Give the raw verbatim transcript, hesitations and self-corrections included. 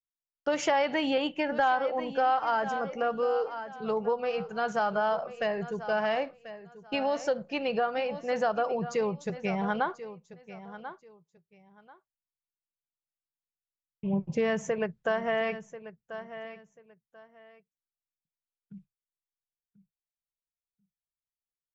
तो शायद यही किरदार उनका आज मतलब लोगों में इतना ज्यादा फैल चुका है कि वो सबकी निगाह में इतने ज्यादा ऊंचे उठ चुके हैं, है ना। मुझे ऐसे लगता है।